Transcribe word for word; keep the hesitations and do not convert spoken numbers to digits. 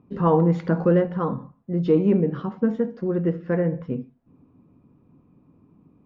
Jibgħu nies ta' kull età li ġejjin minn ħafna setturi differenti.